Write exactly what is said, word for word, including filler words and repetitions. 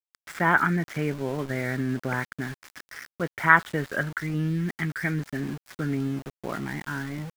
sat on the table there in the blackness, with patches of green and crimson swimming before my eyes.